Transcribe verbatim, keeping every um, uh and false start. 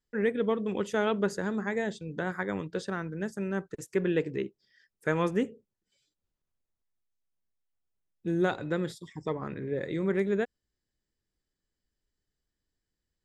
الرجل برضو ما اقولش عليها غلط، بس اهم حاجه عشان ده حاجه منتشره عند الناس انها بتسكيب الليج دي. فاهم قصدي؟ لا ده مش صح طبعا. يوم الرجل ده